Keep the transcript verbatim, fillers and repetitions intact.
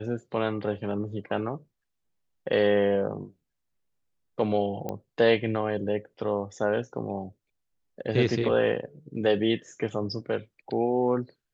veces ponen regional mexicano, eh, como tecno, electro, ¿sabes? Como ese Sí, tipo sí. de, de beats que son súper cool.